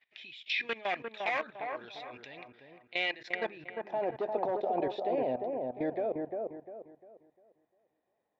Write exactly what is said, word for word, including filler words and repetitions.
he's chewing on cardboard or something, and it's going to be kind of difficult to understand. Here goes.